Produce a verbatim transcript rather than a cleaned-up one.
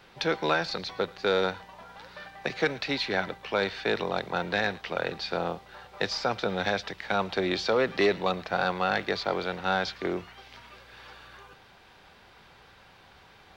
Took lessons, but uh, they couldn't teach you how to play fiddle like my dad played, so it's something that has to come to you. So it did one time. I guess I was in high school.